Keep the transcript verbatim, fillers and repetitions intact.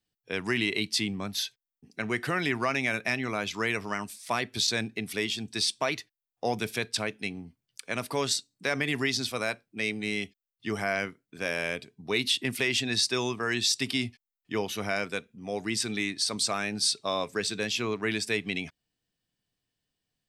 uh, really eighteen months. And we're currently running at an annualized rate of around five percent inflation, despite all the Fed tightening. And of course, there are many reasons for that. Namely, you have that wage inflation is still very sticky. You also have that more recently some signs of residential real estate, meaning